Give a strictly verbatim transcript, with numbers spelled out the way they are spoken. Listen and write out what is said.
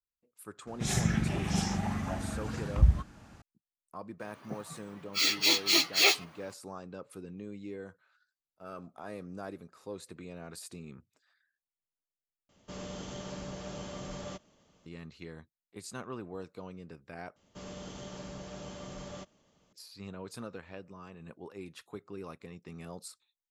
for twenty twenty-two. Soak it up. I'll be back more soon. Don't you worry. We've got some guests lined up for the new year. Um, I am not even close to being out of steam. The end here. It's not really worth going into that. It's, you know, it's another headline and it will age quickly like anything else.